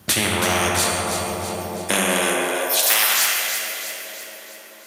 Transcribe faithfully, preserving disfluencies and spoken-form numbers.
Team Rods.